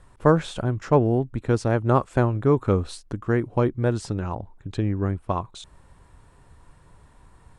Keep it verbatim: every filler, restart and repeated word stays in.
First, I am troubled because I have not found Gokos, the great white medicine owl, continued Running Fox.